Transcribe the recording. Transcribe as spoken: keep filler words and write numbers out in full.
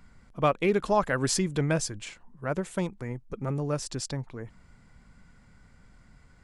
About eight o'clock I received a message, rather faintly, but nonetheless distinctly.